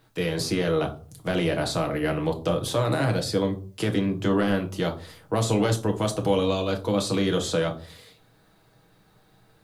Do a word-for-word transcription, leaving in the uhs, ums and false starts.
teen siellä välieräsarjan, mutta saa nähdä, siellä on Kevin Durant ja Russell Westbrook vastapuolella olleet kovassa liidossa ja